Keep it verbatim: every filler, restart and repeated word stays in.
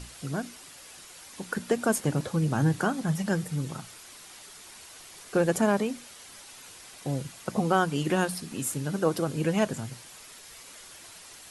하지만 뭐 그때까지 내가 돈이 많을까라는 생각이 드는 거야. 그러니까 차라리 어, 건강하게 일을 할 수 있으면 근데 어쨌거나 일을 해야 되잖아.